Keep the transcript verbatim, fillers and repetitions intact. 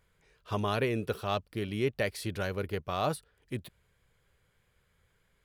ہمارے انتخاب کے لیے ٹیکسی ڈرائیور کے پاس ات...